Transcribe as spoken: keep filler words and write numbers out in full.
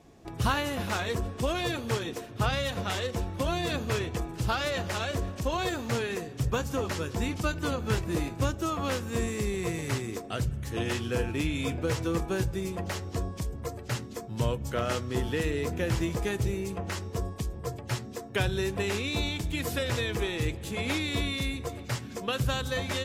हाय हाय होय होय, हाय हाय होय होय, हाय हाय होय होय, बदो बदी बदो बदी बदो बदी, अखे लड़ी बदो बदी, मौका मिले कदी कदी, कल नहीं किसे ने वेखी मजा ले